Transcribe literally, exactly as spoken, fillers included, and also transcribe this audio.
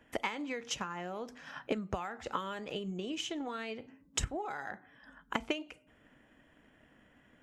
and your child embarked on a nationwide tour. I think